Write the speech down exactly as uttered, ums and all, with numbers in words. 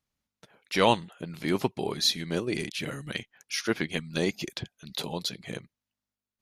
John and the other boys humiliate Jeremy, stripping him naked and taunting him.